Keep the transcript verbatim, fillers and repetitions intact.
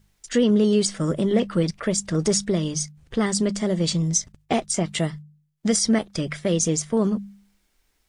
Extremely useful in liquid crystal displays, plasma televisions, et cetera. The smectic phases form